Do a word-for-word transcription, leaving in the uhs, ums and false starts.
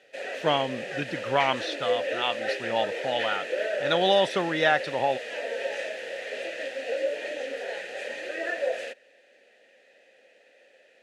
from the DeGrom stuff and obviously all the fallout. And then we'll also react to the whole...